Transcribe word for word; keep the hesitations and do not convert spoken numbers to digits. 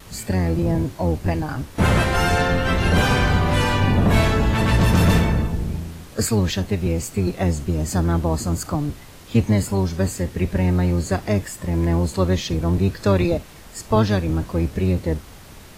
Australian Opena. Slušate vijesti S B S-a na bosanskom. Hitne službe se pripremaju za ekstremne uslove širom Viktorije s požarima koji prijete